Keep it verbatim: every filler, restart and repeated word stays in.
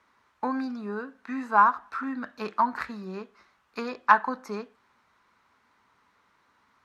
Au milieu, buvard, plume et encrier, et, à côté